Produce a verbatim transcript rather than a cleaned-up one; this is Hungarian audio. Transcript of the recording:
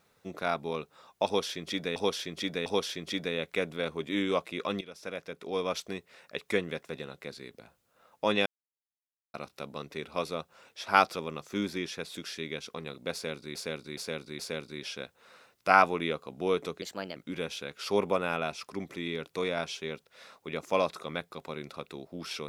munkából, ahhoz sincs ideje, ahhoz sincs ideje, ahhoz sincs ideje, kedve, hogy ő, aki annyira szeretett olvasni, egy könyvet vegyen a kezébe. Anyám fáradtabban tér haza, s hátra van a főzéshez szükséges anyag beszerzés, szerzés, szerzés, szerzése. Távoliak a boltok, és majdnem üresek, sorbanállás krumpliért, tojásért, hogy a falatka megkaparintható hússon